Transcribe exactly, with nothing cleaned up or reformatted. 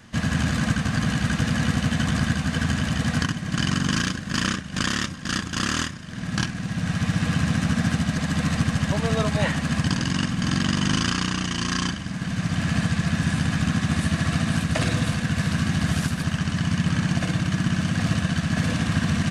Come a little more.